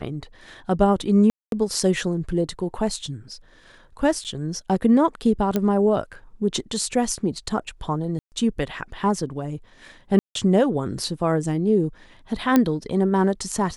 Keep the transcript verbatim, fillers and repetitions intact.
about innumerable social and political questions, questions I could not keep out of my work, which it distressed me to touch upon in a stupid, haphazard way, and which no one, so far as I knew, had handled in a manner to satisfy